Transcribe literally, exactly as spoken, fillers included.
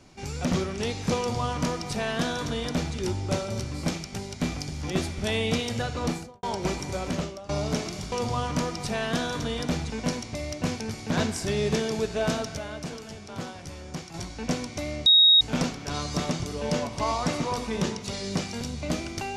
I put a nickel one more time in the jukebox. It's pain that old song we fell in love. Put one more time in the jukebox. I'm sitting with a battle in my hand. And now my poor heart's broken too.